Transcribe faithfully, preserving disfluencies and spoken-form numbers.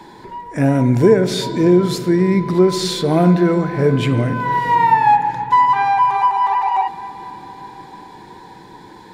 And this is the glissando head joint.